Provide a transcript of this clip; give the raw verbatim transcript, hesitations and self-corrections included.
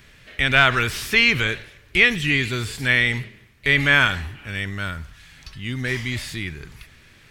And I receive it in Jesus' name. Amen and amen. You may be seated.